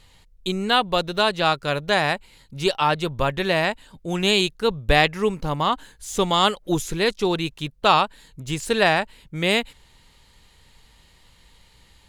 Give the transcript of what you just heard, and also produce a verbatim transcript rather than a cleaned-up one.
इन्ना बधदा जा करदा ऐ जे अज्ज बडलै उ'नें इक बैड्डरूम थमां समान उसलै चोरी कीता जिसलै में